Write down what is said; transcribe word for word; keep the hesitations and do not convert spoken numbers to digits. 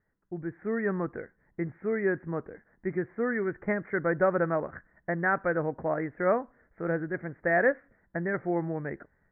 Ubesurya mutter. In Surya it's mutter. Because Surya was captured by David HaMelech and not by the whole Klal Yisrael, so it has a different status, and therefore more makel.